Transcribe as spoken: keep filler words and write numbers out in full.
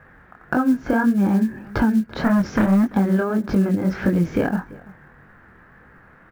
Ng Xiaomian, Chen Chao-sung, and Lord Jimenez Felicia.